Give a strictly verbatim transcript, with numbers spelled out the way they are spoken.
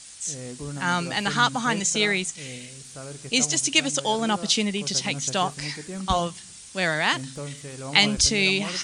Um, and the heart behind the series is just to give us all an opportunity to take stock of where we're at and to